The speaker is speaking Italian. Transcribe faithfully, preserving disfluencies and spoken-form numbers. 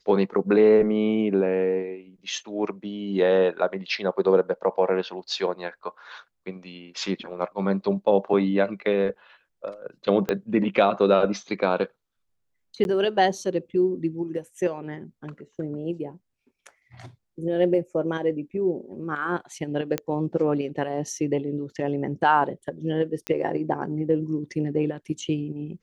pone i problemi, le, i disturbi e la medicina poi dovrebbe proporre le soluzioni, ecco. Quindi sì, c'è un argomento un po' poi anche eh, diciamo de- delicato da districare. Ci dovrebbe essere più divulgazione anche sui media, bisognerebbe informare di più, ma si andrebbe contro gli interessi dell'industria alimentare, cioè bisognerebbe spiegare i danni del glutine, dei latticini,